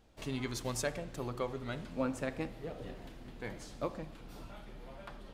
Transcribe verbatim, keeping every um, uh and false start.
Can you give us one second to look over the menu? One second? Yep. Yeah. Thanks. Okay.